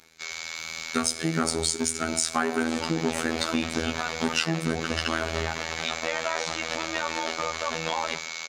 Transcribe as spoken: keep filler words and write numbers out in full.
Das Pegasus ist ein Zweiwellen-Turbofan-Triebwerk mit Schubwechselsteuerung.